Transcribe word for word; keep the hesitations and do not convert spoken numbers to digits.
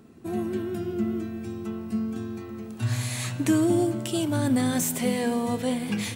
Duki ma nas te ove